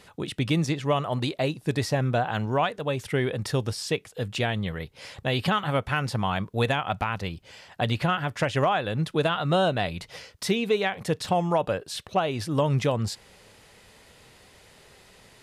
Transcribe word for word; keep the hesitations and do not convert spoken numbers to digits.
which begins its run on the eighth of December and right the way through until the sixth of January. Now, you can't have a pantomime without a baddie, and you can't have Treasure Island without a mermaid. T V actor Tom Roberts plays Long John's